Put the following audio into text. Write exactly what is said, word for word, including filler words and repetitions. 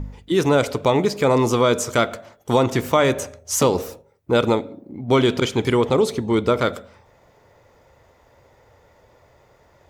И знаю, что по-английски она называется как quantified self. Наверное, более точный перевод на русский будет, да, как